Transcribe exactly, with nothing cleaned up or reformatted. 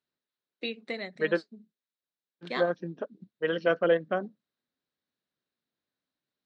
पीटते रहते हैं मिडिल उसको। क्या? क्लास इंसान मिडिल क्लास वाला इंसान